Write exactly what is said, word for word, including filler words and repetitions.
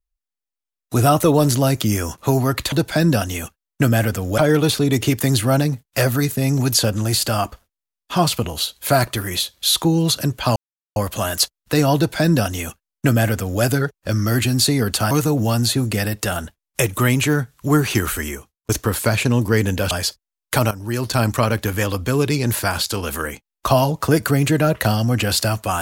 Without the ones like you, who work to depend on you, no matter the way, tirelessly to keep things running, everything would suddenly stop. Hospitals, factories, schools, and power plants, they all depend on you. No matter the weather, emergency, or time, we're the ones who get it done. At Grainger, we're here for you. With professional-grade industrial, count on real-time product availability and fast delivery. Call, click Grainger dot com, or just stop by.